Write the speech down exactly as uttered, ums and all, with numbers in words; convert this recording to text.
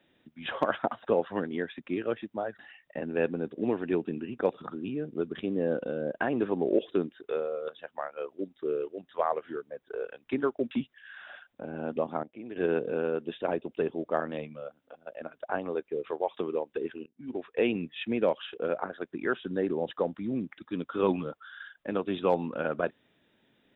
een bizar aantal voor een eerste keer als je het maakt. En we hebben het onderverdeeld in drie categorieën. We beginnen uh, einde van de ochtend, uh, zeg maar uh, rond, uh, rond twaalf uur met uh, een kinderkompie. Uh, dan gaan kinderen uh, de strijd op tegen elkaar nemen. Uh, en uiteindelijk uh, verwachten we dan tegen een uur of één 's middags uh, eigenlijk de eerste Nederlands kampioen te kunnen kronen. En dat is dan uh, bij